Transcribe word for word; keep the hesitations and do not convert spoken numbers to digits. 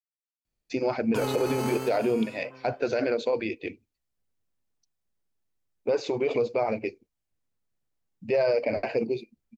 ستين واحد من العصابه دي وبيقضي عليهم نهائي، حتى زعيم العصابه بيقتله. بس وبيخلص بقى على كده. ده كان اخر جزء.